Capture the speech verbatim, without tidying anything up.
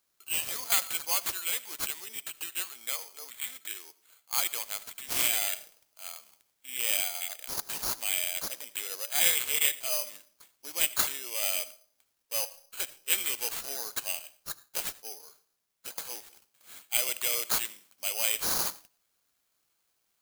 You have to watch your language, and we need to do different. No, no, you do. I don't have to do that. Yeah. Um, yeah. yeah. It's my ass. I can do it. I hate it. Um, we went to, uh, well, in the before time, before the COVID, I would go to my wife's